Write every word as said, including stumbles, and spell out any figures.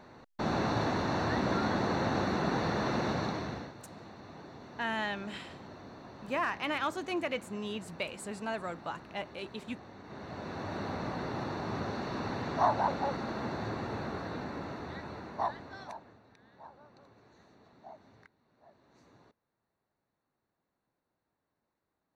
Um, yeah, and I also think that it's needs-based. There's another roadblock. Uh, if you...